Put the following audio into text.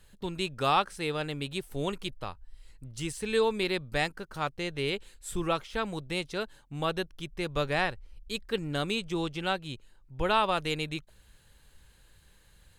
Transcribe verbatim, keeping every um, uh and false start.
तुं'दी गाह्क सेवा ने मिगी फोन कीता जिसलै ओह् मेरे बैंक खाते दे सुरक्षा मुद्दें च मदद कीते बगैर इक नमीं योजना गी बढ़ावा देने दी